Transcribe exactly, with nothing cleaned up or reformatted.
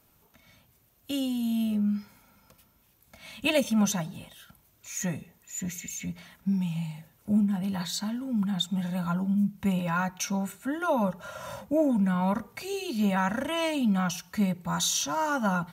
Y, y la hicimos ayer. Sí, sí, sí, sí. Me, una de las alumnas me regaló un peacho flor, una orquídea, reinas, qué pasada.